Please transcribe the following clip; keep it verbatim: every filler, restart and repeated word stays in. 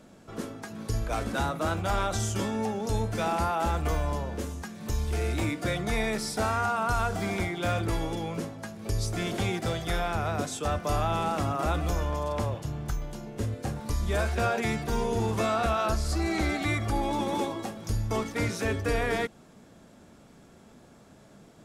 Κατάδα να σου κάνω και οι παινιές αντιλαλούν στη γειτονιά σου απάνω για χάρη του βασιλικού ποτίζεται.